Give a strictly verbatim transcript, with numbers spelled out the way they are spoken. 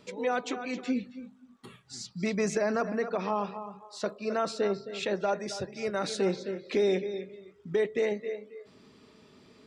में आ चुकी थी। बीबी ज़ैनब ने कहा सकीना से, शहजादी सकीना से, कि बेटे